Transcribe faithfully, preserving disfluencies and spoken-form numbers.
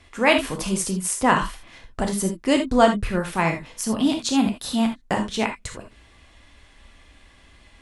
Dreadful tasting stuff, but it's a good blood purifier, so Aunt Janet can't object to it.